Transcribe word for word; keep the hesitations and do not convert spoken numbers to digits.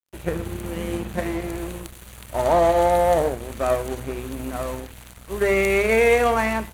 to repent, although he knows real and